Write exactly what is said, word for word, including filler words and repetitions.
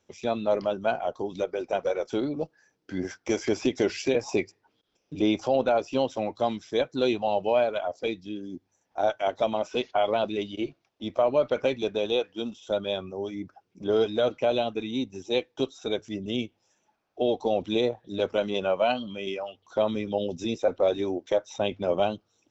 fonctionne normalement à cause de la belle température. Là. Puis, qu'est-ce que c'est que je sais? C'est que les fondations sont comme faites. Là, ils vont avoir à, faire du, à, à commencer à remblayer. Il peut y avoir peut-être le délai d'une semaine. Oui. Le, leur calendrier disait que tout serait fini au complet le premier novembre, mais on, comme ils m'ont dit, ça peut aller au quatre cinq novembre.